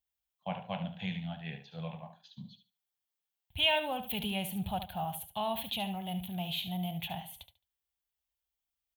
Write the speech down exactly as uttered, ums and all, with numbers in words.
quite a, quite an appealing idea to a lot of our customers. P I World videos and podcasts are for general information and interest.